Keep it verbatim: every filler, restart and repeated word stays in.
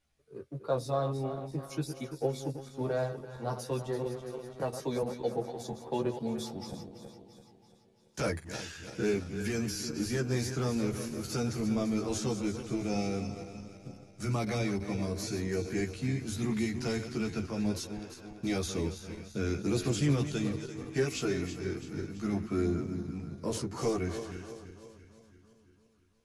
ukazaniu tych wszystkich osób, które na co dzień pracują obok osób chorych i im służą. Tak, więc z jednej strony w centrum mamy osoby, które wymagają pomocy i opieki, z drugiej te, które tę pomoc niosą. Rozpocznijmy od tej pierwszej grupy osób chorych.